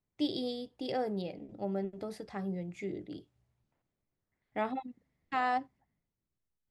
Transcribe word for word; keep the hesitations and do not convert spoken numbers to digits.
第一、第二年我们都是谈远距离，然后他